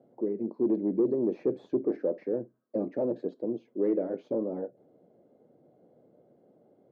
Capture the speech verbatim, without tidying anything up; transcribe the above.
upgrade included rebuilding the ship's superstructure, electronic systems, radar, sonar,